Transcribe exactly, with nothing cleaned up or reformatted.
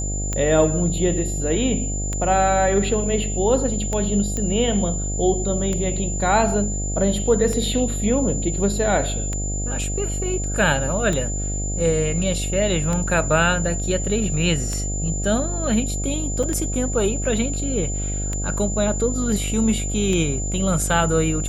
é, algum dia desses aí, pra eu chamar minha esposa, a gente pode ir no cinema ou também vir aqui em casa pra gente poder assistir um filme. O que, que você acha? Eu acho perfeito, cara. Olha, é, minhas férias vão acabar daqui a três meses. Então a gente tem todo esse tempo aí pra gente acompanhar todos os filmes que tem lançado aí ultimamente.